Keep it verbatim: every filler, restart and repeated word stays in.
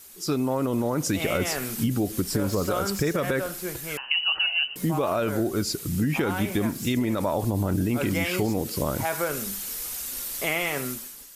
neunundneunzig als E-Book bzw. als Paperback. Überall, wo es Bücher gibt, wir geben Ihnen aber auch nochmal einen Link in die Shownotes rein.